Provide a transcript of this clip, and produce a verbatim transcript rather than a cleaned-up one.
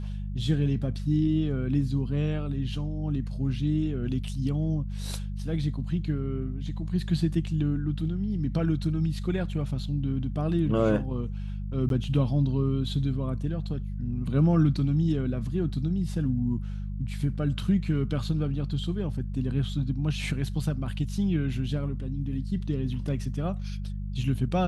gérer les papiers, euh, les horaires, les gens, les projets, euh, les clients. C'est là que j'ai compris que j'ai compris ce que c'était que le- l'autonomie, mais pas l'autonomie scolaire, tu vois, façon de, de parler, du Ouais. genre, euh, euh, bah, tu dois rendre euh, ce devoir à telle heure, toi. Tu- vraiment, l'autonomie, euh, la vraie autonomie, celle où, où tu fais pas le truc, euh, personne va venir te sauver, en fait. T'es les respons- Moi, je suis responsable marketing, euh, je gère le planning de l'équipe, les résultats, et cetera. Si je le fais pas,